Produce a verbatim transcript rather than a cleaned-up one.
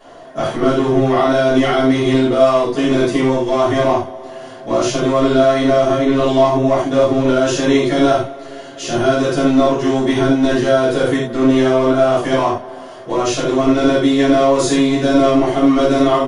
أحمده على نعمه الباطنة والظاهرة، وأشهد أن لا إله إلا الله وحده لا شريك له شهادة نرجو بها النجاة في الدنيا والآخرة، وأشهد أن نبينا وسيدنا محمدًا